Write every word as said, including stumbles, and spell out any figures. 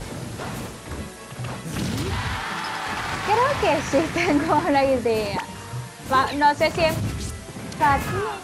Creo que sí tengo la idea. Va, no sé si...